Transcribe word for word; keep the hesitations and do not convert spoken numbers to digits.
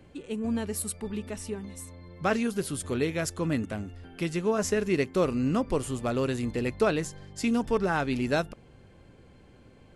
en una de sus publicaciones. Varios de sus colegas comentan que llegó a ser director no por sus valores intelectuales, sino por la habilidad